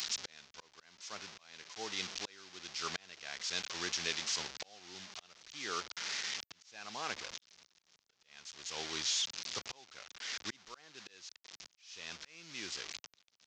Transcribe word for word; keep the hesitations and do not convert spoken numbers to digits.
band program fronted by an accordion player with a Germanic accent originating from a ballroom on a pier in Santa Monica. The dance was always the polka, rebranded as champagne music.